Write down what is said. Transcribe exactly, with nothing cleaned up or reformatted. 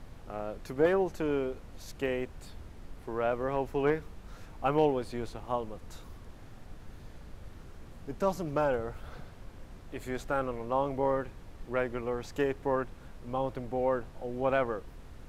Uh, to be able to skate forever, hopefully, I'm always use a helmet. It doesn't matter if you stand on a longboard, regular skateboard, mountain board or whatever.